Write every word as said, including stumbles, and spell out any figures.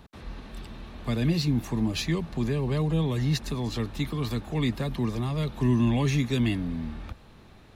Per a més informació podeu veure la llista dels articles de qualitat ordenada cronològicament.